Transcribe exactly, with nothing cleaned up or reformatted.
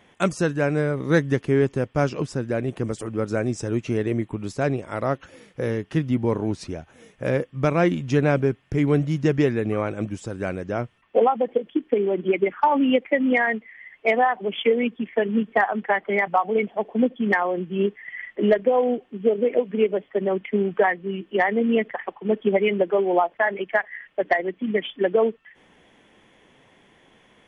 ئەم سەردانە ڕێک دەکەوێتە پاش ئەو سەردانی کە مەسعود بەرزانی سەرۆکی هەرێمی کوردستانی عێراق کردی بۆ رووسیا. بەڕای جەناب پەیوەندی دەبێت لە نێوان ئەم دوو سەردانەدا؟ وڵا بەتەکید پەیوەندیە بێ. خاڵی یەکەمیان عێراق بە شێوەیەکی فەرمی تا ئەم کاتەیە با بڵێن حکوومەتی ناوەندی لەگەڵ زۆربەی ئەو گرێبەستنەوت و گازیانە نییە کە حکوومەتی هەرێم لەگەڵ وڵاتان ئەیکا بە تایبەتی لەگەڵ